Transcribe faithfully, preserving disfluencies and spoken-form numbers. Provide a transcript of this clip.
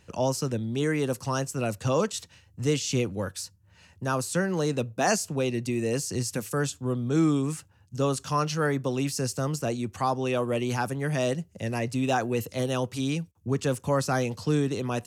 Also the myriad of clients that I've coached, this shit works. Now, certainly the best way to do this is to first remove those contrary belief systems that you probably already have in your head. And I do that with N L P, which of course I include in my